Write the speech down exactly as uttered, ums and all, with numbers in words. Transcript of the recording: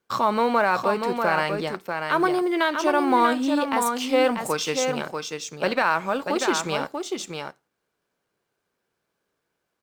خامه و مربای توت فرنگی هم. اما نمیدونم چرا ماهی از کرم خوشش میاد. ولی به هر حال خوشش میاد.